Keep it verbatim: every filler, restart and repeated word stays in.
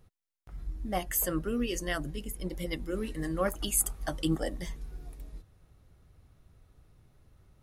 Maxim Brewery is now the biggest independent brewery in the north east of England.